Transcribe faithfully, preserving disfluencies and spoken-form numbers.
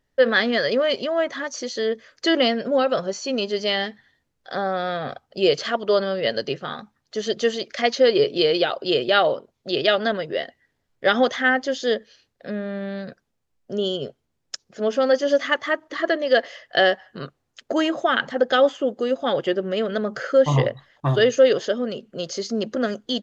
对，蛮远的，因为因为它其实就连墨尔本和悉尼之间，嗯、也差不多那么远的地方，就是就是开车也也要也要也要那么远。然后它就是，嗯，你怎么说呢？就是它它它的那个呃嗯规划，它的高速规划，我觉得没有那么科学。哦哦所以说有时候你你其实你不能一